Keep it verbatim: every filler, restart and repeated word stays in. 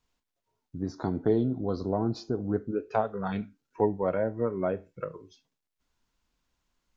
This campaign was launched with the tagline For Whatever Life Throws.